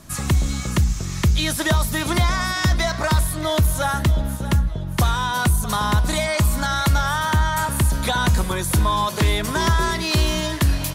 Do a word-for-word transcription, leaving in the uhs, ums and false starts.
И звезды в небе проснутся, посмотреть на нас, как мы смотрим на них.